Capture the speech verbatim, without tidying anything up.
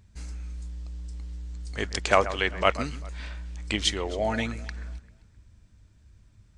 Hit the calculate button, it gives you a warning.